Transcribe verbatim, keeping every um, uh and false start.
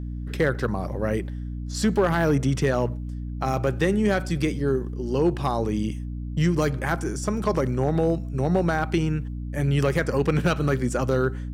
character model, right? Super highly detailed. Uh, but then you have to get your low poly. You like have to something called like normal normal mapping, and you like have to open it up in like these other